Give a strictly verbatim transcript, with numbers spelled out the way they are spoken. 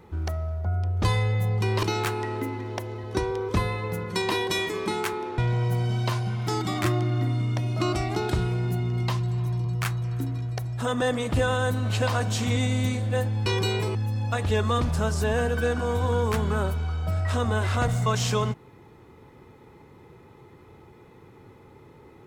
همه میگن که عجیبه اگه منتظر بمونم، همه حرفاشون